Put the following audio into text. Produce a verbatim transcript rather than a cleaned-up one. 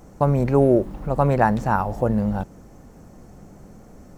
ก็มีลูกแล้วก็มีหลานสาวคนหนึ่งครับ